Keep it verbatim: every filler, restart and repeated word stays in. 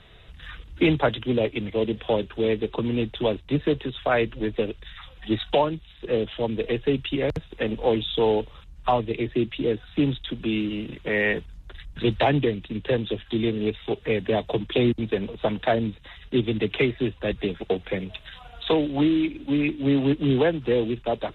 in particular in Roodepoort, where the community was dissatisfied with the response uh, from the S A P S, and also how the S A P S seems to be uh, redundant in terms of dealing with uh, their complaints and sometimes even the cases that they've opened. So we we, we, we went there with that